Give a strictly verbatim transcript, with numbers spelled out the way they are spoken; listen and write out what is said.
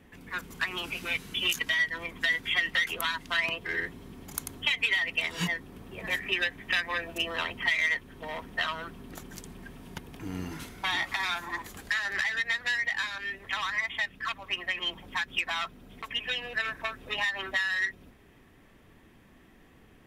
I need to get Kate to bed. I went to bed at ten thirty last night. Sure. Can't do that again because I guess he was struggling to be really tired at school. So, mm. but um, um, I remembered. Um, oh, I actually have a couple things I need to talk to you about. Between them supposed to be having done